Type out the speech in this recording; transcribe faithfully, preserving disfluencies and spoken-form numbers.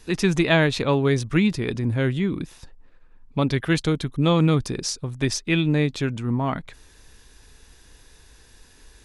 It is the air she always breathed in her youth. Monte Cristo took no notice of this ill-natured remark.